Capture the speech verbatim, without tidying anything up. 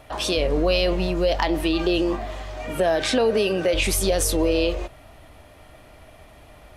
Here, where we were unveiling the clothing that you see us wear.